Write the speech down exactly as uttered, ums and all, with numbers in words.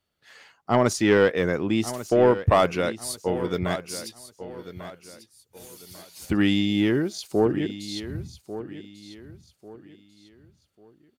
I want to see her in at least four projects over the next over the next three years, four years, four years, four years, four years, four years.